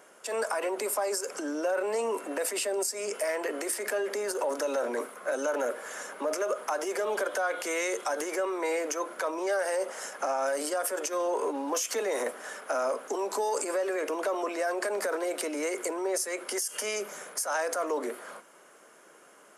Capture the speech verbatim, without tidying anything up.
Identifies learning deficiency and difficulties of the learning uh, learner. मतलब अधिगमकर्ता के अधिगम में जो कमियां हैं uh, या फिर जो मुश्किलें हैं uh, उनको इवेल्युएट, उनका मूल्यांकन करने के लिए इनमें से किसकी सहायता लोगे?